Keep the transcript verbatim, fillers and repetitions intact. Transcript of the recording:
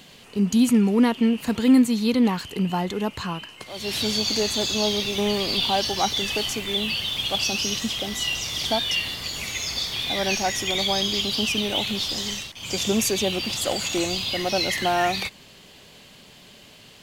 In diesen Monaten verbringen sie jede Nacht in Wald oder Park. Also ich versuche jetzt halt immer so gegen halb um acht ins Bett zu gehen, was natürlich nicht ganz klappt. Aber dann tagsüber noch mal hinlegen funktioniert auch nicht. Also das Schlimmste ist ja wirklich das Aufstehen, wenn man dann erstmal